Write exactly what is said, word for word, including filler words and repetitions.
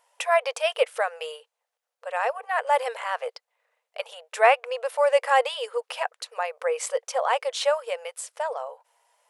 tried to take it from me, but I would not let him have it, and he dragged me before the Kadi, who kept my bracelet till I could show him its fellow.